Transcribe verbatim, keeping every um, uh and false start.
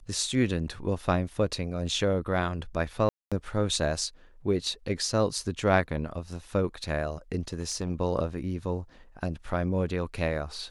the student will find footing on sure ground by following the process which exalts the dragon of the folk tale into the symbol of evil and primordial chaos.